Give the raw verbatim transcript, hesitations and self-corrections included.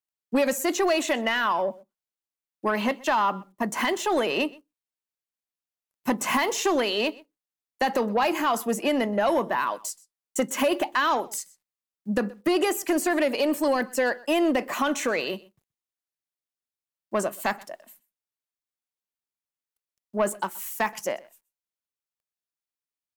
We have a situation now where hijab potentially, potentially, that the White House was in the know about to take out the biggest conservative influencer in the country was effective. Was effective.